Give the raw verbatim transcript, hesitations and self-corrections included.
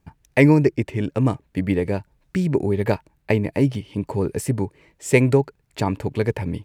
ꯑꯩꯉꯣꯟꯗ ꯏꯊꯤꯜ ꯑꯃ ꯄꯤꯕꯤꯔꯒ ꯄꯤꯕ ꯑꯣꯏꯔꯒ ꯑꯩꯅ ꯑꯩꯒꯤ ꯍꯤꯡꯈꯣꯜ ꯑꯁꯤꯕꯨ ꯁꯦꯡꯗꯣꯛ ꯆꯥꯝꯊꯣꯛꯂꯒ ꯊꯝꯃꯤ꯫